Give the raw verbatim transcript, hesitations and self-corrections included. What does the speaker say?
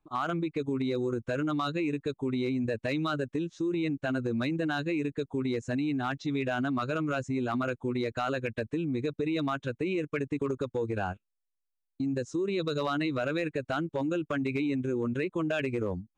ஆரம்பிக்கக்கூடிய ஒரு தருணமாக இருக்கக்கூடிய இந்த தை மாதத்தில் சூரியன் தனது மைந்தனாக இருக்கக்கூடிய சனியின் ஆட்சி வீடான மகரம் ராசியில் அமரக்கூடிய காலகட்டத்தில் மிகப்பெரிய மாற்றத்தை ஏற்படுத்தி கொடுக்கப் போகிறார். இந்த சூரிய பகவானை வரவேற்கத்தான் பொங்கல் பண்டிகை என்று ஒன்றை கொண்டாடுகிறோம்.